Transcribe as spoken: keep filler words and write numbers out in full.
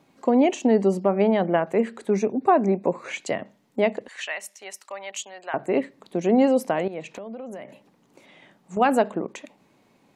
Konieczny do zbawienia dla tych, którzy upadli po chrzcie, jak chrzest jest konieczny dla tych, którzy nie zostali jeszcze odrodzeni. Władza kluczy.